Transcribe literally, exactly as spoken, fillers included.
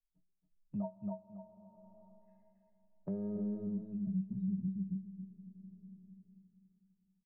Non, non, non. Euh,